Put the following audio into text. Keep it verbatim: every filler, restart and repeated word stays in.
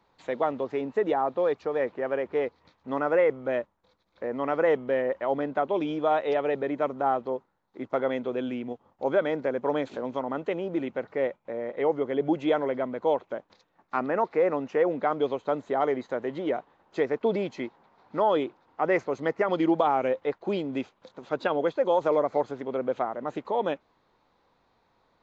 quando si è insediato, e cioè che, avre, che non, avrebbe, eh, non avrebbe aumentato l'I V A e avrebbe ritardato il pagamento dell'I M U. Ovviamente le promesse non sono mantenibili, perché eh, è ovvio che le bugie hanno le gambe corte, a meno che non c'è un cambio sostanziale di strategia. Cioè, se tu dici noi adesso smettiamo di rubare e quindi facciamo queste cose, allora forse si potrebbe fare, ma siccome